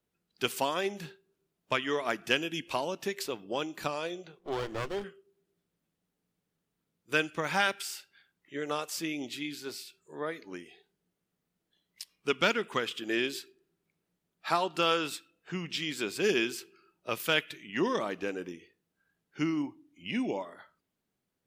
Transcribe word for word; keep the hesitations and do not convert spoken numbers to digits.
defined by your identity politics of one kind or another, then perhaps you're not seeing Jesus rightly. The better question is, how does who Jesus is affect your identity, who you are?